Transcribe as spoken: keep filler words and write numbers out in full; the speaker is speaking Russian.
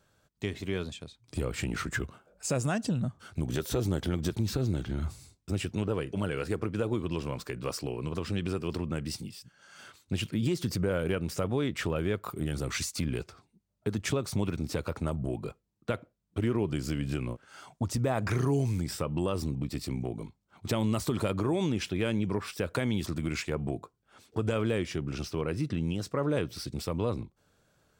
Ты серьезно сейчас? Я вообще не шучу. Сознательно? Ну, где-то сознательно, где-то несознательно. Значит, ну давай, умоляю вас, я про педагогику должен вам сказать два слова, ну потому что мне без этого трудно объяснить. Значит, есть у тебя рядом с тобой человек, я не знаю, шести лет. Этот человек смотрит на тебя как на Бога. Так природой заведено. У тебя огромный соблазн быть этим Богом. У тебя он настолько огромный, что я не брошу в тебя камень, если ты говоришь, я Бог. Подавляющее большинство родителей не справляются с этим соблазном.